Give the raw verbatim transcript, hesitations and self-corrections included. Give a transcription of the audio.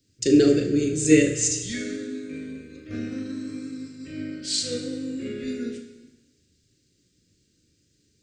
to know that we exist. You are so